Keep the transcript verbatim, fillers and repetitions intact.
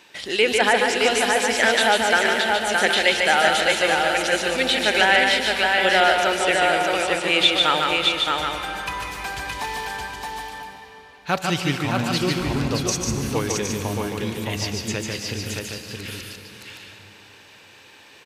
Lebenserhaltungskosten sich anschaut, dann sieht es halt schlechter aus. Also wenn ich das mit München vergleiche oder sonst im europäischen Raum. Herzlich willkommen zur hundertsten Folge von S W Z.